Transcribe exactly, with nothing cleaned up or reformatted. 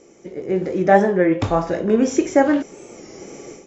it, it doesn't really cost like maybe six seven